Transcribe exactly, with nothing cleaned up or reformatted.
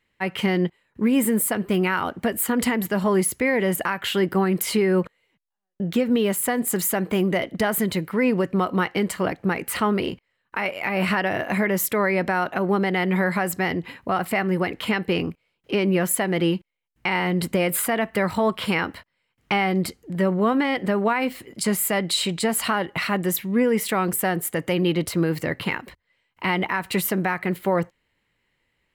I can reason something out, but sometimes the Holy Spirit is actually going to give me a sense of something that doesn't agree with what my intellect might tell me. I, I had a, heard a story about a woman and her husband. Well, a family went camping in Yosemite, and they had set up their whole camp. And the woman, the wife just said she just had, had this really strong sense that they needed to move their camp. And after some back and forth,